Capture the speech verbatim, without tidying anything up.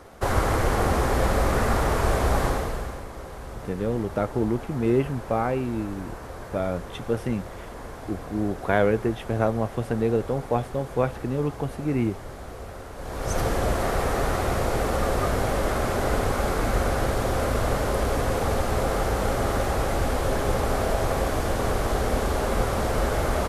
Entendeu? Lutar com o Luke mesmo, pai. Pra, tipo assim, o, o Kylo Ren ter despertado uma força negra tão forte, tão forte que nem o Luke conseguiria.